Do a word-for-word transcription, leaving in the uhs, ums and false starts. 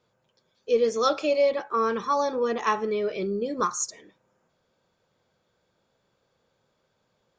It is located on Hollinwood Avenue in New Moston.